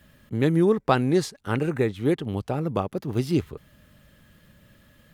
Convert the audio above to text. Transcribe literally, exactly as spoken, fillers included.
مےٚ میوٗل پننس انڈر گریجویٹ مطالعہٕ باپت وضیفہٕ۔